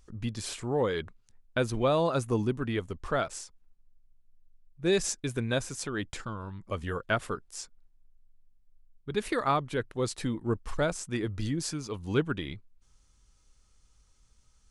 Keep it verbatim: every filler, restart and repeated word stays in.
be destroyed, as well as the liberty of the press. This is the necessary term of your efforts. But if your object was to repress the abuses of liberty,